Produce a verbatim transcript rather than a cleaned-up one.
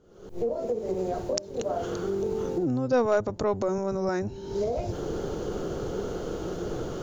ну давай попробуем в онлайн